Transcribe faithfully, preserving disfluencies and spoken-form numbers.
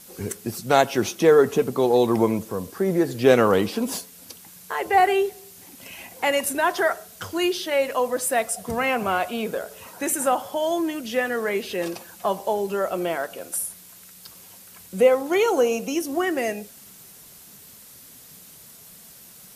It's not your stereotypical older woman from previous generations. Hi, Betty. And it's not your cliched, oversexed grandma either. This is a whole new generation of older Americans. They're really, these women